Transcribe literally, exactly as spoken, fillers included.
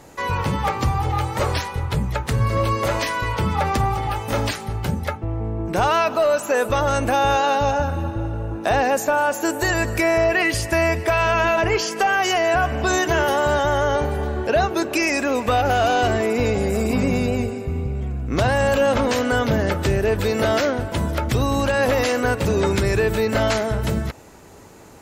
धागों से बांधा एहसास दिल के रिश्ते का, रिश्ता ये अपना रब की रुबाई। मैं रहूं ना मैं तेरे बिना, तू रहे ना तू मेरे बिना।